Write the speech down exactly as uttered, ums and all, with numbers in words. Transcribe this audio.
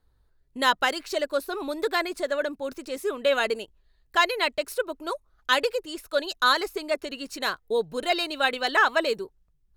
నా పరీక్షల కోసం ముందుగానే చదవడం పూర్తి చేసి ఉండేవాడిని, కానీ నా టెక్స్ట్ బుక్ను అడిగి తీసుకొని ఆలస్యంగా తిరిగిచ్చిన ఓ బుర్రలేనివాడి వల్ల అవ్వలేదు.